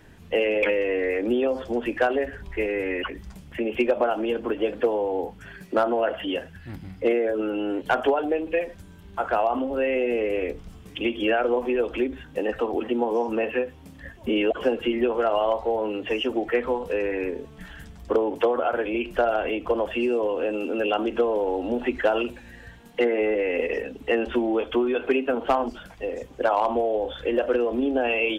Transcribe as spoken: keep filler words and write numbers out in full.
eh, míos musicales que significa para mí el proyecto Nano García. Uh-huh. eh, actualmente acabamos de liquidar dos videoclips en estos últimos dos meses y dos sencillos grabados con Sergio Cuquejo, eh, productor, arreglista y conocido en, en el ámbito musical. Eh, en su estudio Spirit and Sound eh, grabamos Ella Predomina e